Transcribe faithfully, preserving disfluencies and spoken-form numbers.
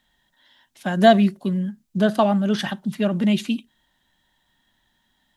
فده بيكون ده طبعًا ما لوش تحكُّم فيه ربنا يشفيه.